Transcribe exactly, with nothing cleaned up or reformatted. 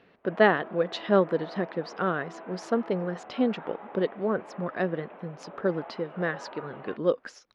But that which held the detective's eyes was something less tangible but at once more evident than superlative masculine good looks.